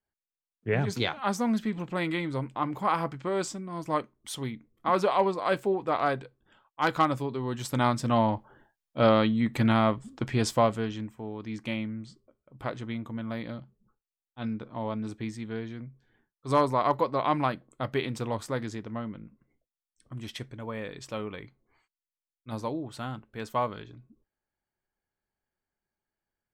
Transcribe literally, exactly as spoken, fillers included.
Yeah, just, yeah. As long as people are playing games, I'm I'm quite a happy person. I was like, sweet. I was I was I thought that I'd I kind of thought they were just announcing, oh, uh, you can have the P S five version for these games. A patch will be coming later, and oh, and there's a P C version. Because I was like, I've got the I'm like a bit into Lost Legacy at the moment. I'm just chipping away at it slowly, and I was like, oh, sound P S five version.